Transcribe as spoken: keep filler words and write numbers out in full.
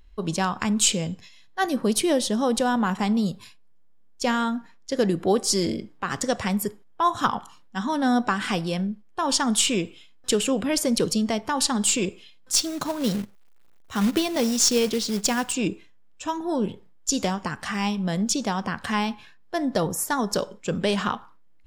会比较安全。那你回去的时候就要麻烦你将这个铝箔纸把这个盘子包好，然后呢把海盐倒上去， 百分之九十五 酒精带倒上去，清空你旁边的一些就是家具，窗户记得要打开，门记得要打开，畚斗扫帚准备好。